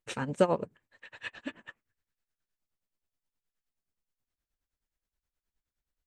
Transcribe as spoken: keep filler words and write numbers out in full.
烦躁了。